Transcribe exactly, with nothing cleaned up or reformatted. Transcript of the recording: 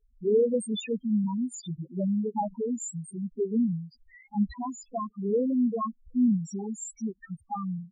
War was the shrieking monster that roamed about horses like the wind, and tossed back whirling black plumes all streaked with fire.